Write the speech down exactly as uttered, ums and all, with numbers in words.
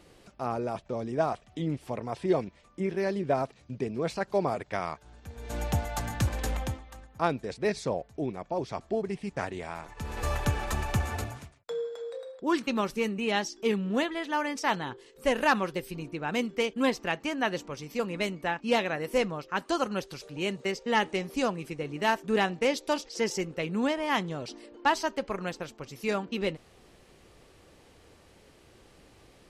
a la actualidad, información y realidad de nuestra comarca. Antes de eso, una pausa publicitaria. Últimos cien días en Muebles La Orensana. Cerramos definitivamente nuestra tienda de exposición y venta y agradecemos a todos nuestros clientes la atención y fidelidad durante estos sesenta y nueve años. Pásate por nuestra exposición y ven.